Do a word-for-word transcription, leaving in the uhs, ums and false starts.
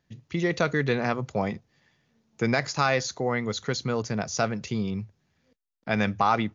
P J Tucker didn't have a point. The next highest scoring was Chris Middleton at seventeen. And then Bobby